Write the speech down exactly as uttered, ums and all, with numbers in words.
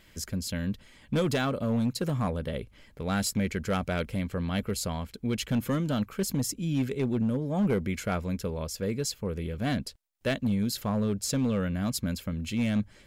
is concerned, no doubt owing to the holiday. The last major dropout came from Microsoft, which confirmed on Christmas Eve it would no longer be traveling to Las Vegas for the event. That news followed similar announcements from G M,